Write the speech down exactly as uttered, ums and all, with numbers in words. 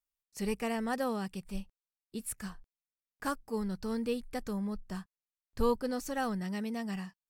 それから窓を開けて、いつか、カッコウの飛んでいったと思った遠くの空を眺めながら、